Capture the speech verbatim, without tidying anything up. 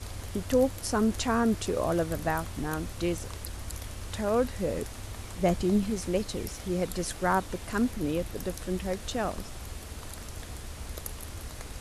He talked some time to Olive about Mount Desert, told her that in his letters he had described the company at the different hotels.